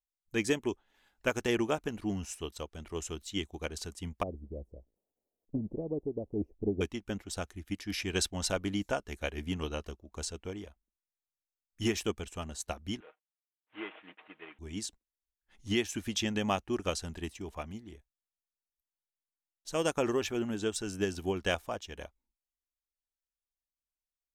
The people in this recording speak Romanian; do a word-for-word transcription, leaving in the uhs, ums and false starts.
De exemplu, dacă te-ai rugat pentru un soț sau pentru o soție cu care să-ți împarți viața, întreabă-te dacă ești pregătit pentru sacrificiu și responsabilitate care vin odată cu căsătoria. Ești o persoană stabilă? Ești lipsit de egoism? Ești suficient de matur ca să întreții o familie? Sau dacă îl rogi pe Dumnezeu să-ți dezvolte afacerea,